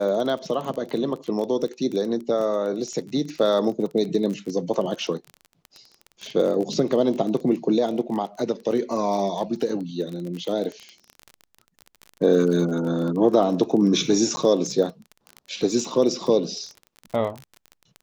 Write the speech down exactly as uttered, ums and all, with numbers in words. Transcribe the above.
انا بصراحه بكلمك في الموضوع ده كتير لان انت لسه جديد، فممكن يكون الدنيا مش مظبطه معاك شويه. ف- وخصوصا كمان انت عندكم الكليه عندكم معقده بطريقه عبيطه قوي، يعني انا مش عارف. آه، الوضع عندكم مش لذيذ خالص، يعني مش لذيذ خالص خالص. اه